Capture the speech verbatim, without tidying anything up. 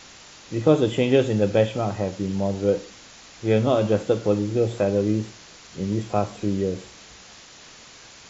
Because the changes in the benchmark have been moderate, we have not adjusted political salaries in these past three years.